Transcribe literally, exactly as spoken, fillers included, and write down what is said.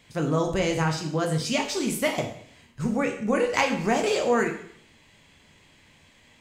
for Lopez, how she was. And she actually said, where, where did I read it or...